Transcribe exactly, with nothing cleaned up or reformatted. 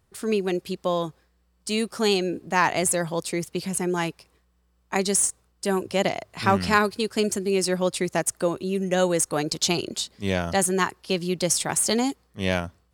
for me when people do claim that as their whole truth, because I'm like, I just don't get it. How, mm. how can you claim something as your whole truth that's go you know is going to change? Yeah. Doesn't that give you distrust in it? Yeah.